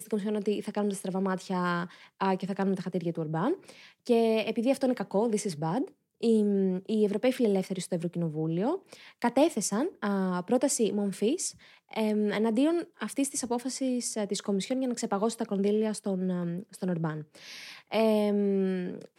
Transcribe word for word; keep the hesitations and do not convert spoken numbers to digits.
στην Κομισιόν ότι θα κάνουμε τα στραβά μάτια α, και θα κάνουμε τα χατήρια του Ορμπάν. Και επειδή αυτό είναι κακό, this is bad, οι, οι Ευρωπαίοι Φιλελεύθεροι στο Ευρωκοινοβούλιο κατέθεσαν α, πρόταση μομφής ε, εναντίον αυτής της απόφασης της Κομισιόν για να ξεπαγώσει τα κονδύλια στον, στον Ορμπάν. Ε,